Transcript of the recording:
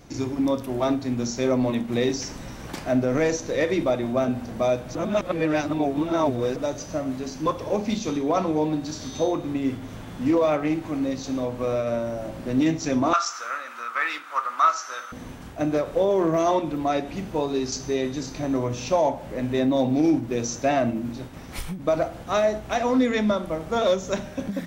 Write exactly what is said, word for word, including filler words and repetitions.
who not want in the ceremony place, and the rest everybody want, but that's some just not officially. One woman just told me, you are reincarnation of uh, the Nyense master, and the very important master, and the, all around my people is they're just kind of a shock and they're not moved, they stand. But I, I only remember this.